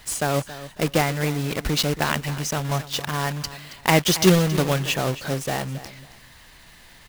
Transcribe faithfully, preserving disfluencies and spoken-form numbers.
So again, really appreciate that, and thank you so much. And uh, just doing the one show, because um,